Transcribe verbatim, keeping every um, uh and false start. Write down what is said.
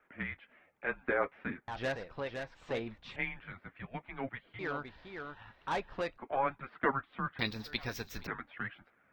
page, and that's it. Just click Save Changes. If you're looking over here, over here I click on Discovered Search Engines because it's a demonstration.